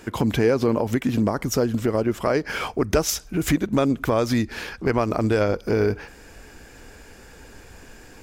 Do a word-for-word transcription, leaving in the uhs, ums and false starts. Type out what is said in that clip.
kommt her, sondern auch wirklich ein Markenzeichen für Radio Frei. Und das findet man quasi, wenn man an der äh,